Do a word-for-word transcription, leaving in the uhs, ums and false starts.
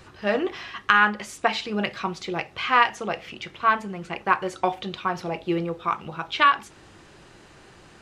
And especially when it comes to like pets or like future plans and things like that, there's often times where like you and your partner will have chats